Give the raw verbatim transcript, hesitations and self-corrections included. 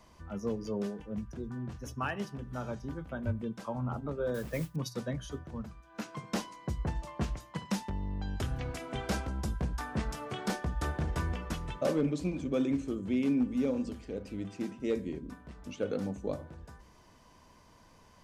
Also so, und das meine ich mit Narrative verändern. Wir brauchen andere Denkmuster, Denkstrukturen. Aber wir müssen uns überlegen, für wen wir unsere Kreativität hergeben. Und stellt euch mal vor,